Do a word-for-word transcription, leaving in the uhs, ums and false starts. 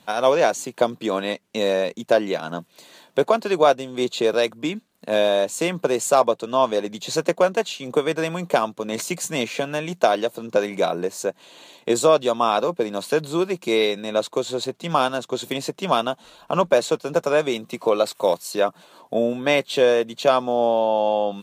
a laurearsi campione eh, italiana. Per quanto riguarda invece il rugby, eh, sempre sabato nove alle diciassette e quarantacinque vedremo in campo nel Six Nations l'Italia affrontare il Galles. Esordio amaro per i nostri azzurri che nella scorsa settimana, scorso fine settimana hanno perso trentatré a venti con la Scozia. Un match diciamo